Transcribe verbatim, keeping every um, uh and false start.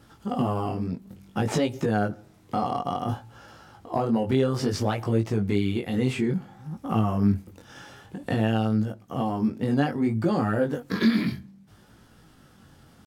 Um, I think that uh, automobiles is likely to be an issue. Um, and um, in that regard,